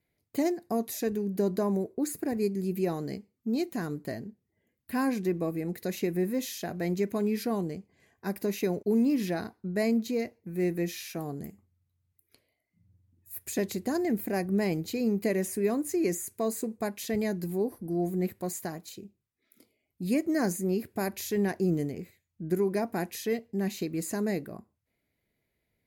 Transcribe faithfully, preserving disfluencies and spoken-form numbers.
Ten odszedł do domu usprawiedliwiony, nie tamten. Każdy bowiem, kto się wywyższa, będzie poniżony, a kto się uniża, będzie wywyższony. W przeczytanym fragmencie interesujący jest sposób patrzenia dwóch głównych postaci. Jedna z nich patrzy na innych, druga patrzy na siebie samego.